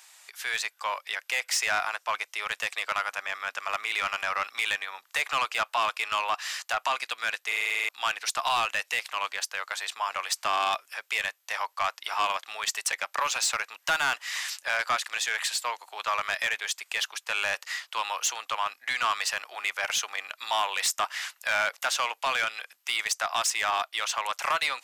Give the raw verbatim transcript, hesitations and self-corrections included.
fyysikko ja keksijä. Hänet palkittiin juuri Tekniikan Akatemian myöntämällä miljoonan euron Millennium-teknologiapalkinnolla. Tämä palkinto myönnettiin mainitusta A L D-teknologiasta, joka siis mahdollistaa pienet, tehokkaat ja halvat muistit sekä prosessorit. Mutta tänään kahdeskymmenesyhdeksäs toukokuuta olemme erityisesti keskustelleet Tuomo Suuntoman dynaamisen universumin mallista. Tässä on ollut paljon tiivistä asiaa. Jos haluat radion